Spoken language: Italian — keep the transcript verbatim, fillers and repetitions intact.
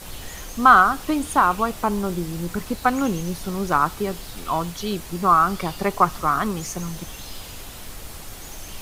Ma pensavo ai pannolini, perché i pannolini sono usati a oggi fino anche a tre quattro anni, se non di più.